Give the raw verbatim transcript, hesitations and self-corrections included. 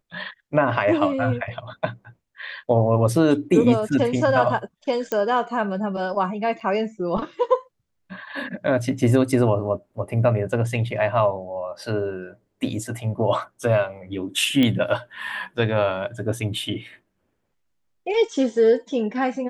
那还好，那对，还好。我我我是第如果一次牵涉到他，听到。牵涉到他们，他们哇，应该讨厌死我。呃，其其实其实我我我听到你的这个兴趣爱好，我是第一次听过这样有趣的这个这个兴趣。因为其实挺开心